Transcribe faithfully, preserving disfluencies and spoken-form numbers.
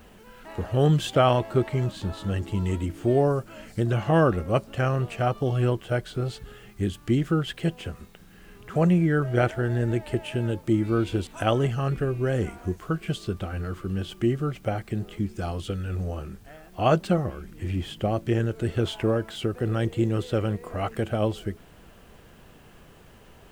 For home-style cooking since nineteen eighty-four, in the heart of uptown Chapel Hill, Texas, is Beaver's Kitchen. twenty-year veteran in the kitchen at Beaver's is Alejandra Ray, who purchased the diner for Miss Beaver's back in two thousand one. Odds are, if you stop in at the historic circa nineteen oh seven Crockett House,